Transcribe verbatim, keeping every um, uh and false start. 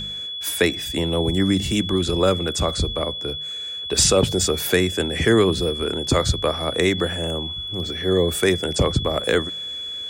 faith. You know, when you read Hebrews eleven, it talks about the the substance of faith and the heroes of it. And it talks about how Abraham was a hero of faith. And it talks about every